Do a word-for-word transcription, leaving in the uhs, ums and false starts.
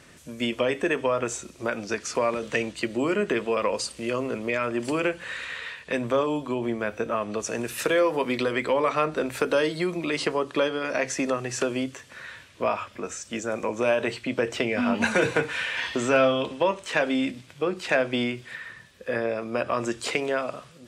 Wie weiter det var met een seksuele denkgeboren, det var als jong en meer geboren. En wo gaan we met het aan? Dat is een vrouw, wat we geloof ik alle hand. En voor die Jugendlichen, wat geloof ik, ik zie nog niet zo weit. Wacht, plus, die zijn al zeer dicht bij Bettingen aan. Zo, wat gaan we, wat gaan we uh, met onze kinderen